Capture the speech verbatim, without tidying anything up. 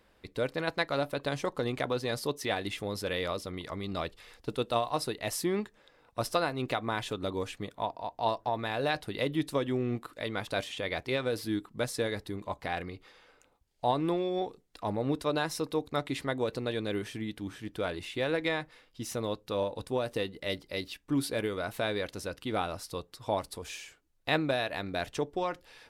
A történetnek alapvetően sokkal inkább az ilyen szociális vonzereje az, ami, ami nagy. Tehát ott az, hogy eszünk, az talán inkább másodlagos a, a, a, a mellett, hogy együtt vagyunk, egymás társaságát élvezzük, beszélgetünk, akármi. Annó a mamutvadászatoknak is megvolt a nagyon erős rítus, rituális jellege, hiszen ott, a, ott volt egy, egy, egy plusz erővel felvértezett, kiválasztott harcos ember, embercsoport,